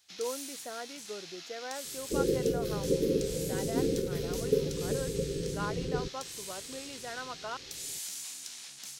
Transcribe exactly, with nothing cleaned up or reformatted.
दोन दिसां आदीं गर्देच्या वेळार जेवपाक गेल्लों हांव, जाल्यार खाणावळी मुखारच गाडी लावपाक सुवात मेळ्ळी जाणा म्हाका.